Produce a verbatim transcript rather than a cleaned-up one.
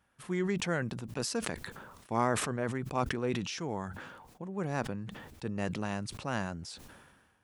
If we returned to the Pacific, far from every populated shore, what would happen to Ned Land's plans?